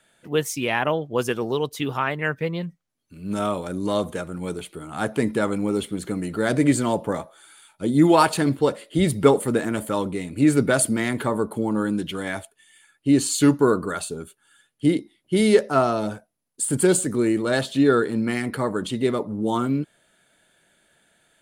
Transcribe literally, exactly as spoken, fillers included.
with Seattle? Was it a little too high in your opinion? No, I love Devin Witherspoon. I think Devin Witherspoon is going to be great. I think he's an all-pro. Uh, you watch him play. He's built for the N F L game. He's the best man cover corner in the draft. He is super aggressive. He, he uh, statistically, last year in man coverage, he gave up one